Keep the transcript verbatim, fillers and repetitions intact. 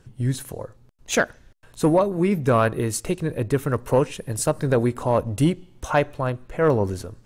used for. Sure. So what we've done is taken a different approach and something that we call deep pipeline parallelism.